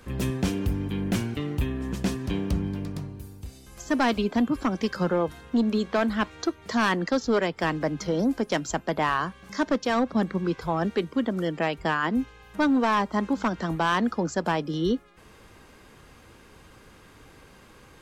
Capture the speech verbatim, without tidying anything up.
สบายดีท่านผู้ฟังที่เคารพยินดีต้อนรับทุกท่านเข้าสู่รายการบันเทิงประจำสัปดาห์ข้าพเจ้าพรภูมิธรเป็นผู้ดำเนินรายการหวังว่าท่านผู้ฟังทางบ้านคงสบายดี